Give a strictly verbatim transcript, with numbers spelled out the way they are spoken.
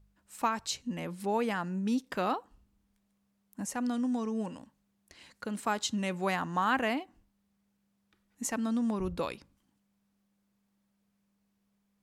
faci nevoia mică, înseamnă numărul unu. Când faci nevoia mare, înseamnă numărul doi.